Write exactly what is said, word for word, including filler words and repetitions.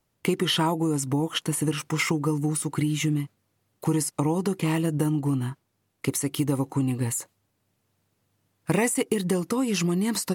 kaip išaugo jos bokštas virš pušų galvų su kryžiumi, kuris rodo kelią danguna, kaip sakydavo kunigas. Rasi ir dėl to jį žmonėms